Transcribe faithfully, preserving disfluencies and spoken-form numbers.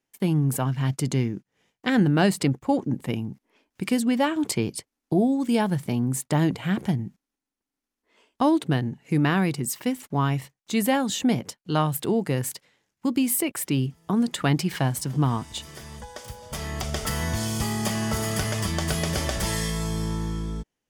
things I've had to do, and the most important thing, because without it, all the other things don't happen. Oldman, who married his fifth wife, Giselle Schmidt, last August, will be sixty on the twenty-first of March.